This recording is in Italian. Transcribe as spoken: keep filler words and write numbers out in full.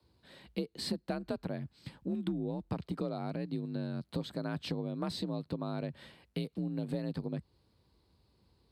e settantatré, un duo particolare di un toscanaccio come Massimo Altomare e un veneto come